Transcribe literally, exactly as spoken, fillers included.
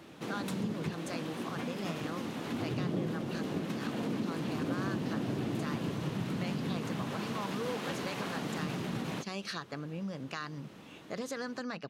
ตอนนี้หนูทำใจมูฟออนได้แล้วแต่การเดินลำพังถามทอนแท้มากค่ะใจแม้ใครจะบอกว่าให้มองลูกก็จะได้กำลังใจใช่ค่ะแต่มันไม่เหมือนกันแต่ถ้าจะเริ่มต้นใหม่กับ